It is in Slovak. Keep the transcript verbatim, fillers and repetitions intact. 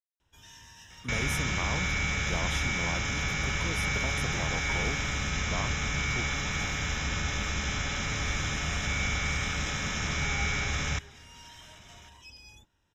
Mason Mount, ďalší mladík, okolo dvadsaťdva rokov, má fuk.